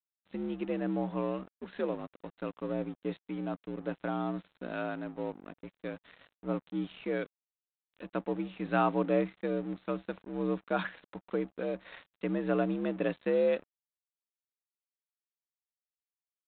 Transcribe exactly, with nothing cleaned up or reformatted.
si nikdy nemohl usilovat o celkové vítězství na Tour de France nebo na těch velkých etapových závodech. Musel se v úvozovkách spokojit s těmi zelenými dresy.